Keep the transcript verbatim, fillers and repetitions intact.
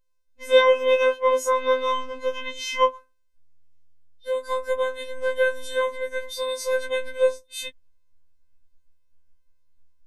Ziyaretler insanların anlamında da bir iş yok. Yok kanka ben elimden geldiğince yardım ederim sana, sadece ben de biraz işim.